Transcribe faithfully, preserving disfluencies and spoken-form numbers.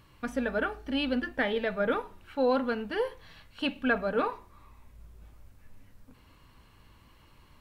மசில்ல வரும், three வந்து தைல வரும், four வந்து ஹிப்ல வரும்,